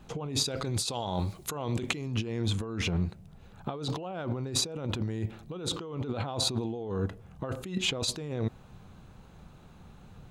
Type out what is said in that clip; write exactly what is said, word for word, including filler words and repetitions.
twenty-second Psalm, from the King James Version. I was glad when they said unto me, Let us go into the house of the Lord. Our feet shall stand